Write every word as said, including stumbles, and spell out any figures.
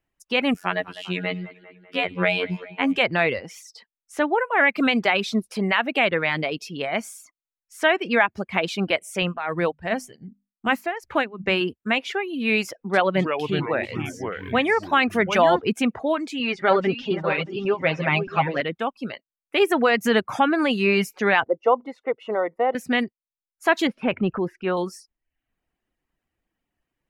get in front of a human, get read, and get noticed. So what are my recommendations to navigate around A T S so that your application gets seen by a real person? My first point would be make sure you use relevant, relevant keywords. keywords. When you're applying for a job, it's important to use relevant keywords in your resume and cover letter document. These are words that are commonly used throughout the job description or advertisement, such as technical skills,